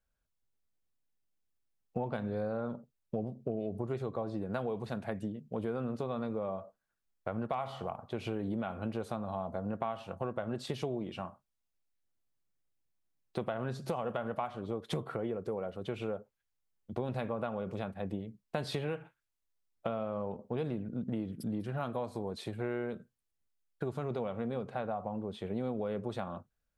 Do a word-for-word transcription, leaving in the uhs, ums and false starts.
我感觉我不我我不追求高绩点，但我也不想太低。我觉得能做到那个百分之八十吧，就是以满分制算的话，百分之八十或者百分之七十五以上，就百分之最好是百分之八十就就可以了。对我来说，就是不用太高，但我也不想太低。但其实，呃，我觉得理理理智上告诉我，其实这个分数对我来说也没有太大帮助。其实，因为我也不想